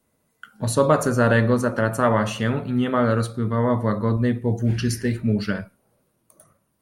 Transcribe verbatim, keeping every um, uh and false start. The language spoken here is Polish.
"Osoba Cezarego zatracała się i niemal rozpływała w łagodnej, powłóczystej chmurze."